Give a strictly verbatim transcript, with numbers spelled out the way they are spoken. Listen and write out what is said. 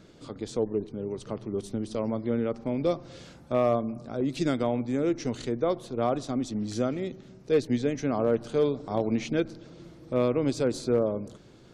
გესაუბრებით მე როგორც ქართული ოცნების წარმომადგენელი, რა თქმა უნდა, იქიდან გამომდინარე ჩვენ ხედავთ რა არის ამისი მიზანი და ეს მიზანი ჩვენ არაერთხელ აღვნიშნეთ, რომ ეს არის